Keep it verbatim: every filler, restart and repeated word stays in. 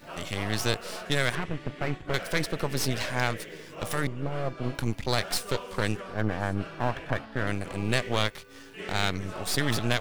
here is that, you know, it happens to Facebook. Facebook obviously have a very large and complex footprint and, and architecture and, and network, um, or series of networks